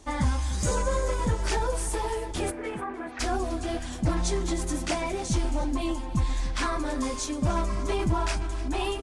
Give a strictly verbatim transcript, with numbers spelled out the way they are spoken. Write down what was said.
Move a little closer, kiss me on my shoulder. Want you just as bad as you want me. I'ma let you walk me, walk me.